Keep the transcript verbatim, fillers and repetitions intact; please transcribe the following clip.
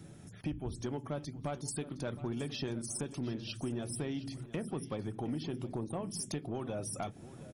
People's Democratic Party Secretary for Elections, Settlement Shkwinya, said efforts by the Commission to consult stakeholders are